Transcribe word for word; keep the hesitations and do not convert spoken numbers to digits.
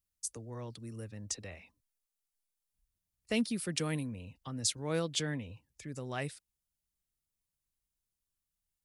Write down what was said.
It's the world we live in today. Thank you for joining me on this royal journey through the life